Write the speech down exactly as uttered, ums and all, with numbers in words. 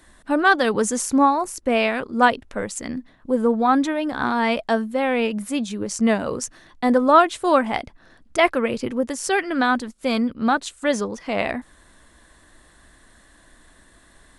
Her mother was a small, spare, light person, with a wandering eye, a very exiguous nose, and a large forehead, decorated with a certain amount of thin, much frizzled hair.